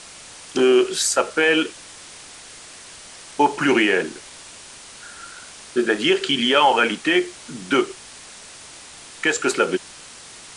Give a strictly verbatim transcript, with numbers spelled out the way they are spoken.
euh, s'appelle au pluriel. C'est-à-dire qu'il y a en réalité deux. Qu'est-ce que cela veut dire ?